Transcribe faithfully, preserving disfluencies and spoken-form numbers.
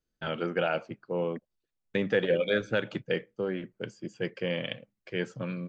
diseñadores gráficos, de interiores, arquitecto, y pues sí sé que, que son